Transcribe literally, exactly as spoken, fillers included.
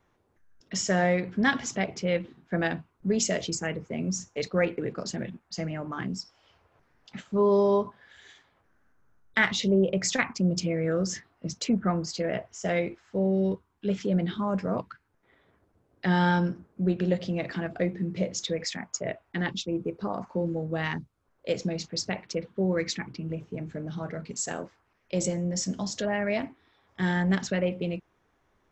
So from that perspective, from a researchy side of things, it's great that we've got so many, so many old mines. For actually extracting materials, there's two prongs to it. So for lithium in hard rock, um, we'd be looking at kind of open pits to extract it. And actually the part of Cornwall where it's most prospective for extracting lithium from the hard rock itself is in the St Austell area. And that's where they've been